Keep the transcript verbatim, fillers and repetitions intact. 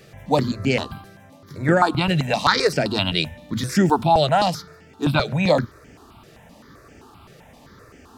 what he did. And your identity, the highest identity, which is true for Paul and us, is that we are